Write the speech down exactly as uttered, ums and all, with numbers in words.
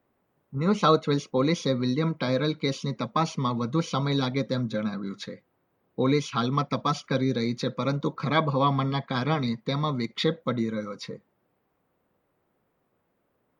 New south Wales પોલીસે William ટાયરલ કેસની તપાસમાં વધુ સમય લાગે તેમ જણાવ્યું છે. પોલીસ હાલમાં તપાસ કરી રહી છે, પરંતુ ખરાબ હવામાનના કારણે તેમાં વિક્ષેપ પડી રહ્યો છે.